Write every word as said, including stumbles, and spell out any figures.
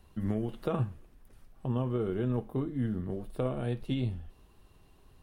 Umota. Han har vært noe umota ei tid.